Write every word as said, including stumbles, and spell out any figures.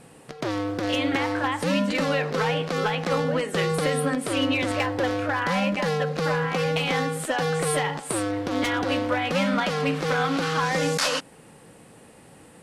In math class we do it right like a wizard. Sizzlin' seniors got the pride, got the pride and success. Now we bragging like we from Hardy's.